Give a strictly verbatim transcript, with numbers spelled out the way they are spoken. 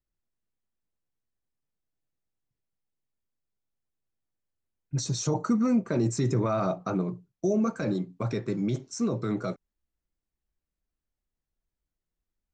私食文化については、あの、大まかに分けてみっつの文化